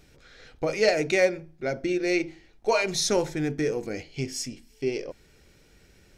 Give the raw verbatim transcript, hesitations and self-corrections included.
But yeah, again, Labile got himself in a bit of a hissy fit.